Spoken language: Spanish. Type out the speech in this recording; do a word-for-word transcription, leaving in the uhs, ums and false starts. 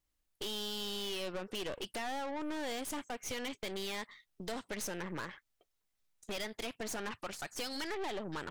y el vampiro, y cada una de esas facciones tenía dos personas más. Eran tres personas por facción, menos la de los humanos,